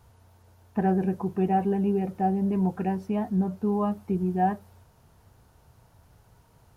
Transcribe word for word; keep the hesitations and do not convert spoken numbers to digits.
Tras recuperar la libertad en democracia, no tuvo actividad